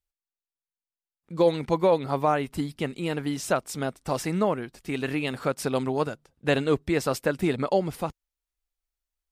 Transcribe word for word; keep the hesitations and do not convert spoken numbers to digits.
Gång på gång har vargtiken envisats med att ta sig norrut till renskötselområdet, där den uppges ha ställt till med omfattande